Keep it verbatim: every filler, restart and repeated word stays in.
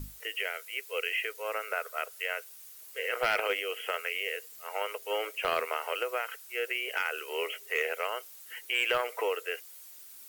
جوی بارش باران در برخی از محورهای استانهای اصفهان، قم، چهارمحال بختیاری، البرز، تهران، ایلام، کردستان